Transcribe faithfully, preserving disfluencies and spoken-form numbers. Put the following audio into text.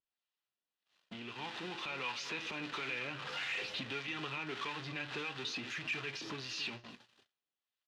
Il rencontre alors Stéphane Koller, qui deviendra le coordinateur de ses futures expositions.